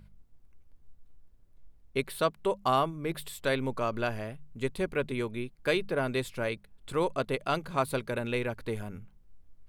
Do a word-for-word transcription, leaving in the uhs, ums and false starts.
ਇੱਕ ਸਭ ਤੋਂ ਆਮ ਮਿਕਸਡ ਸਟਾਈਲ ਮੁਕਾਬਲਾ ਹੈ ਜਿੱਥੇ ਪ੍ਰਤੀਯੋਗੀ ਕਈ ਤਰ੍ਹਾਂ ਦੇ ਸਟ੍ਰਾਈਕ, ਥ੍ਰੋ ਅਤੇ ਅੰਕ ਹਾਸਲ ਕਰਨ ਲਈ ਰੱਖਦੇ ਹਨ।